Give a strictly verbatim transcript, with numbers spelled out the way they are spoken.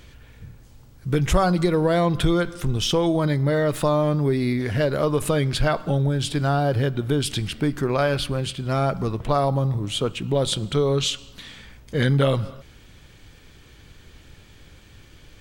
Been trying to get around to it from the Soul Winning Marathon. We had other things happen on Wednesday night. Had the visiting speaker last Wednesday night, Brother Plowman, who was such a blessing to us. And uh,